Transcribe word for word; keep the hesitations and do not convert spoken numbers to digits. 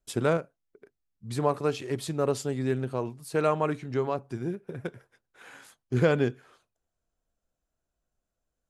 Mesela bizim arkadaş hepsinin arasına giderini kaldırdı. Selamünaleyküm cemaat dedi. Yani